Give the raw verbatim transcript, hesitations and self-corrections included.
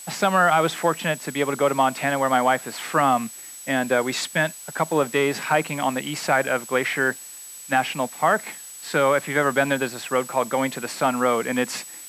Last summer, I was fortunate to be able to go to Montana, where my wife is from, and uh, we spent a couple of days hiking on the east side of Glacier National Park. So if you've ever been there, there's this road called Going to the Sun Road, and it's